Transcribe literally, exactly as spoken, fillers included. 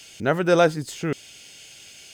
Nevertheless, it's true.